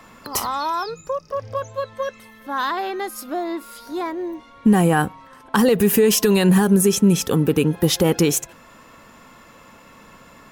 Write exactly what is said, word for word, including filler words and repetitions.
Oh, put, put, put, put, put, feines Wölfchen. Naja, alle Befürchtungen haben sich nicht unbedingt bestätigt.